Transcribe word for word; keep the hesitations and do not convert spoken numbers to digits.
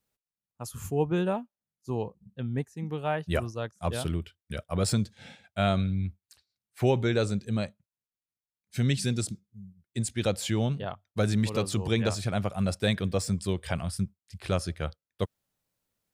Hast du Vorbilder? So im Mixing-Bereich, ja, wo du sagst, absolut. Ja, ja. Aber es sind ähm, Vorbilder sind immer, für mich sind es Inspiration, ja. weil sie mich Oder dazu so, bringen, ja. dass ich halt einfach anders denke. Und das sind so, keine Ahnung, das sind die Klassiker.